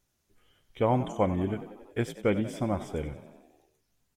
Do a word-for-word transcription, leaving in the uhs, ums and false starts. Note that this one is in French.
quarante-trois mille Espaly-Saint-Marcel